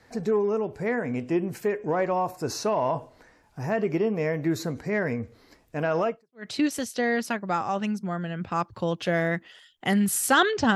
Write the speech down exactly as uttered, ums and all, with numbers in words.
To do a little paring. It didn't fit right off the saw. I had to get in there and do some paring. And I like We're two sisters, talk about all things Mormon and pop culture. And sometimes